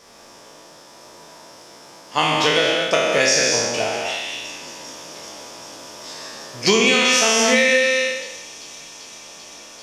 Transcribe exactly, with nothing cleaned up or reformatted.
हम जगत तक कैसे पहुंचाए, दुनिया समझे